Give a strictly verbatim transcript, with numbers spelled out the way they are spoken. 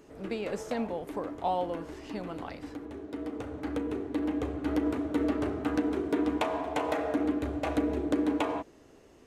be a symbol for all of human life.